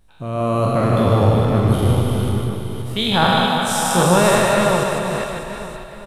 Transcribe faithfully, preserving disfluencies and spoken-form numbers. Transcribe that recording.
Fíha, co je?